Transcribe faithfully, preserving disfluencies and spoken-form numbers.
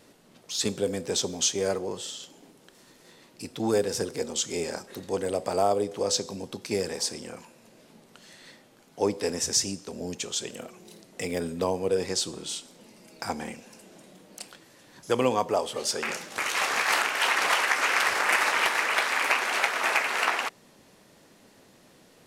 simplemente somos siervos y tú eres el que nos guía. Tú pones la palabra y tú haces como tú quieres, Señor. Hoy te necesito mucho, Señor. En el nombre de Jesús. Amén. Démosle un aplauso al Señor.